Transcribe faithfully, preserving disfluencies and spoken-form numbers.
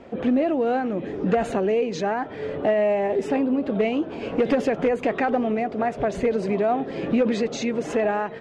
O primeiro ano dessa lei já é, está indo muito bem e eu tenho certeza que a cada momento mais parceiros virão e o objetivo será